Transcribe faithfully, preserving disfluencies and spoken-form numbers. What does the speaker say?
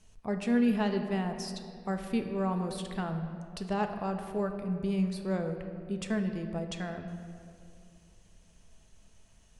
Our journey had advanced, our feet were almost come, to that odd fork in being's road, eternity by term.